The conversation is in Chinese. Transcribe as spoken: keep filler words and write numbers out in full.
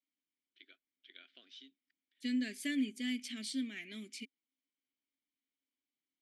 这个这个放心。真的，像你在超市买那种切。